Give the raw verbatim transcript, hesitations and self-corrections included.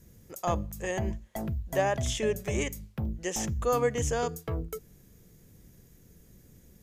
up, and that should be it. Just cover this up